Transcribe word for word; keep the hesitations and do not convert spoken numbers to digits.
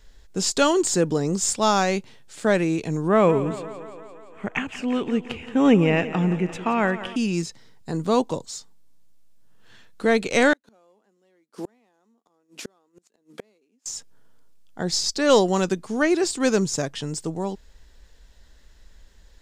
The Stone siblings, Sly, Freddie, and Rose, are absolutely killing it on the guitar, keys, and vocals. Greg Errico and Larry Graham on drums and bass are still one of the greatest rhythm sections the world